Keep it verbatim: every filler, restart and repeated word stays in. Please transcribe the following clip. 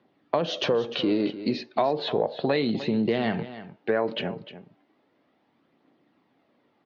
Oostkerke is also a place in Dam, Belgium.